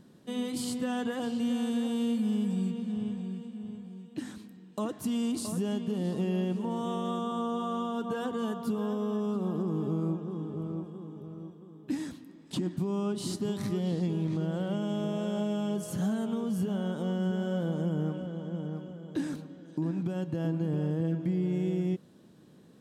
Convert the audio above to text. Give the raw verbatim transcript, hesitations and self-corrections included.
اشترلی آتیش زده مادر تو که پشت خیمه است هنوزم اون بدن بی